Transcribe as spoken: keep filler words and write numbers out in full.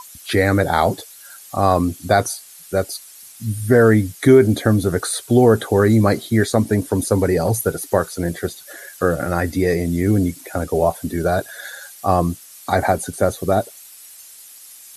jam it out. Um, that's that's very good in terms of exploratory. You might hear something from somebody else that it sparks an interest or an idea in you, and you can kind of go off and do that. Um, I've had success with that.